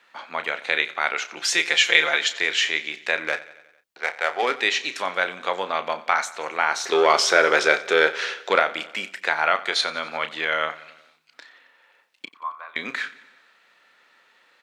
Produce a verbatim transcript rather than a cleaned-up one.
a Magyar Kerékpáros Klub Székesfehérvár és térségi területe volt, és itt van velünk a vonalban Pásztor László, a szervezet korábbi titkára. Köszönöm, hogy itt van velünk.